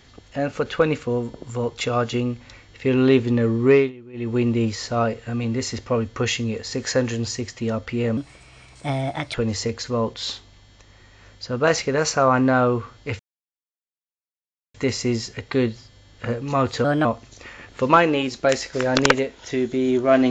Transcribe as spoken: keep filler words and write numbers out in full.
And for twenty-four volt charging, if you live in a really really windy site, I mean this is probably pushing it six hundred sixty R P M uh, at twenty-six volts. So basically that's how I know if this is a good uh, motor or not. For my needs, basically I need it to be running